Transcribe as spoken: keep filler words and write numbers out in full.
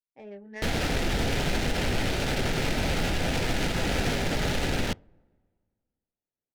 È una